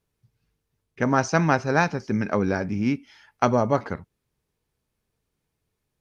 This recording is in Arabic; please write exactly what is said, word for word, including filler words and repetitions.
كما سمى ثلاثة من أولاده أبا بكر.